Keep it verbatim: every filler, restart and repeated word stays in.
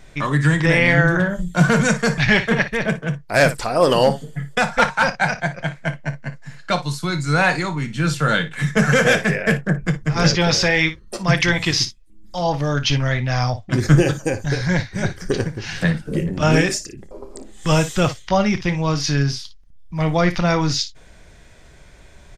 Are we drinking there? I have Tylenol. Couple swigs of that, you'll be just right. Yeah. I was gonna say my drink is all virgin right now. but, but the funny thing was, is my wife and I was